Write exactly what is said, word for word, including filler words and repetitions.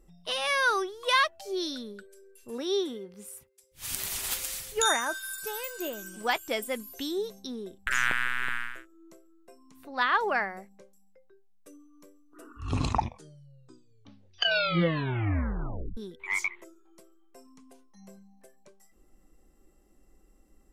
Ew, yucky! Leaves. You're outstanding! What does a bee eat? Flower. Eat.